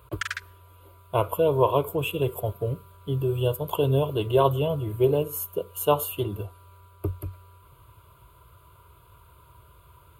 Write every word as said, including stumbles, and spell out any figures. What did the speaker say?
Après avoir raccroché les crampons, il devient entraîneur des gardiens du Vélez Sarsfield.